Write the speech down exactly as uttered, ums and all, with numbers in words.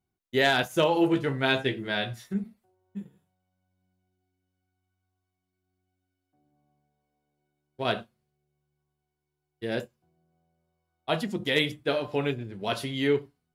Yeah, so overdramatic, man. What? Yes? Aren't you forgetting the opponent is watching you?